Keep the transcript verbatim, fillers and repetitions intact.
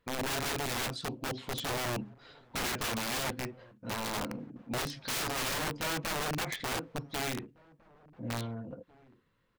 não é avaliado se o corpo funcionou corretamente. Ah, nesse caso, eu tenho apelado bastante, porque ah,